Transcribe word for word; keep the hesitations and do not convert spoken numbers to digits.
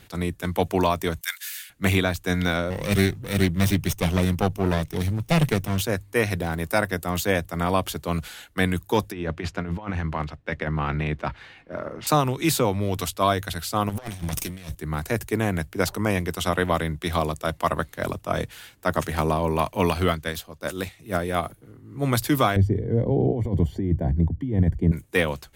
mutta niiden populaatioiden, mehiläisten eri, eri mesipistehlajien populaatioihin. Mutta tärkeää on se, että tehdään ja tärkeää on se, että nämä lapset on mennyt kotiin ja pistänyt vanhempansa tekemään niitä. Saanut isoa muutosta aikaiseksi, saanut vanhemmatkin miettimään, että hetkinen, että pitäisikö meidänkin tuossa rivarin pihalla tai parvekkeella tai takapihalla olla, olla hyönteishotelli. Ja, ja mun mielestä hyvä osoitus siitä, että niin kuin pienetkin teot